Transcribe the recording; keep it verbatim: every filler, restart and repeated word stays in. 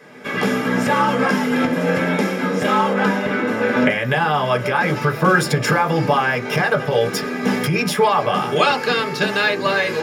And now, a guy who prefers to travel by catapult, Pete Schwaba. Welcome to Nightlight